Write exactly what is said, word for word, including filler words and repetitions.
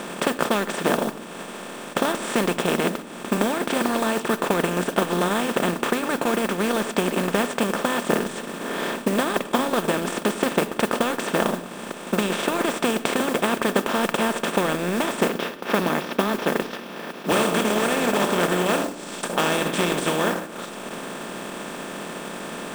to Clarksville, plus syndicated more generalized recordings of live and pre-recorded real estate investing classes, not all of them specific to Clarksville. Be sure to stay tuned after the podcast for a message from our sponsors. Well, good morning and welcome everyone. I am James Orr.